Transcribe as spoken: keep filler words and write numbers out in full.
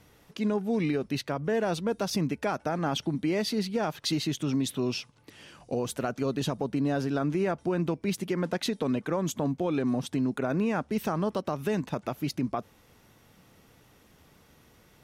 Κοινοβούλιο της Καμπέρας με τα συνδικάτα να ασκούν πιέσεις για αυξήσεις στους μισθούς. Ο στρατιώτης από τη Νέα Ζηλανδία που εντοπίστηκε μεταξύ των νεκρών στον πόλεμο στην Ουκρανία πιθανότατα δεν θα τα αφήσει στην πατρίδα.